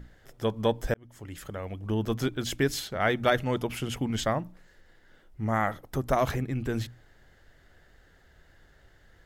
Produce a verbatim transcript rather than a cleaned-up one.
Dat, dat heb ik voor lief genomen. Ik bedoel, dat het spits, hij blijft nooit op zijn schoenen staan. Maar totaal geen intensiteit.